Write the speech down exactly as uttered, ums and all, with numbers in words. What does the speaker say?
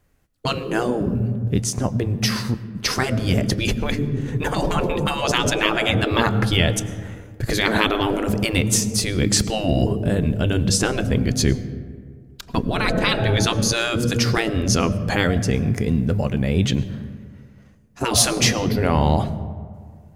Unknown. It's not been tr- tread yet. We, we, no one knows how to navigate the map yet, because we haven't had long enough in it to explore and, and understand a thing or two. But what I can do is observe the trends of parenting in the modern age and how some children are